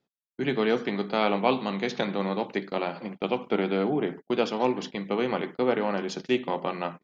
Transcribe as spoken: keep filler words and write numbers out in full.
Ülikooliõpingute ajal on Waldman keskendunud optikale ning ta doktoritöö uurib, kuidas on valguskimpe võimalik kõverjooneliselt liikuma panna